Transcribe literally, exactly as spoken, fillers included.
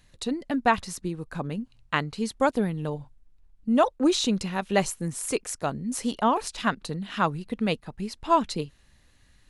Upton and Battersby were coming, and his brother-in-law. Not wishing to have less than six guns, he asked Hampton how he could make up his party.